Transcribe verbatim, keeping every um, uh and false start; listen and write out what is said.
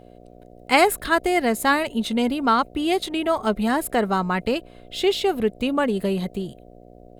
S ખાતે રસાયણ ઇજનેરીમાં પીએચડીનો અભ્યાસ કરવા માટે શિષ્યવૃત્તિ મળી ગઈ હતી.